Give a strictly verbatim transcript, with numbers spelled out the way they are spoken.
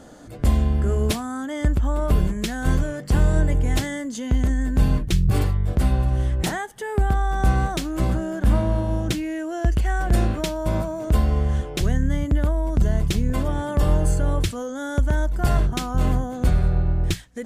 Go on and pour another tonic and gin. After all, who could hold you accountable when they know that you are also full of alcohol? The